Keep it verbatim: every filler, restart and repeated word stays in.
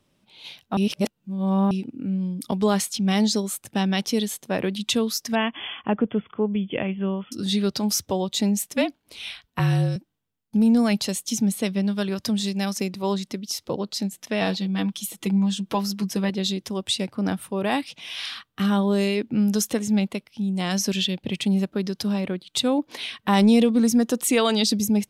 o oblasti manželstva, materstva, rodičovstva, ako to sklobiť aj so životom v spoločenstve. A v minulej časti sme sa aj venovali o tom, že naozaj je dôležité byť v spoločenstve a že mamky sa tak môžu povzbudzovať a že je to lepšie ako na fórach. Ale dostali sme aj taký názor, že prečo nezapojiť do toho aj rodičov. A nerobili sme to cieľene, že by sme